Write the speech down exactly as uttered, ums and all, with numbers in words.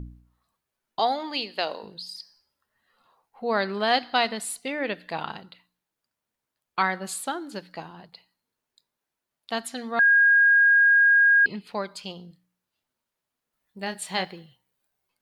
Only those who are led by the Spirit of God are the sons of God. That's in Romans eight and fourteen. That's heavy.